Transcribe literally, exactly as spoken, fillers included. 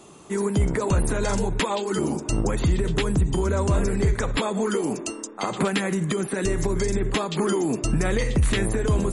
Uniga wa Salamu Paulo washire bondi bola wano neka Pablo hapa nali Don Salevo bene Pablo nale sensero